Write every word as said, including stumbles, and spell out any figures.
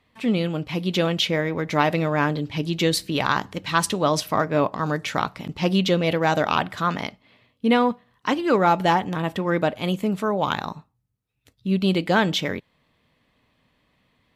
Afternoon, when Peggy Jo and Cherry were driving around in Peggy Jo's Fiat, they passed a Wells Fargo armored truck, and Peggy Jo made a rather odd comment. You know, I could go rob that and not have to worry about anything for a while. You'd need a gun, Cherry.